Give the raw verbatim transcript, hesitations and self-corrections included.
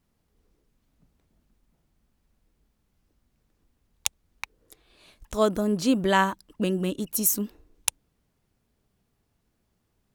Trodonjibla gbenggbeng itisu.